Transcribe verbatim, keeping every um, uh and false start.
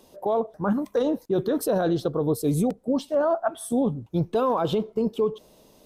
colo, mas não tem. Eu tenho que ser realista para vocês. E o custo é absurdo. Então, a gente tem que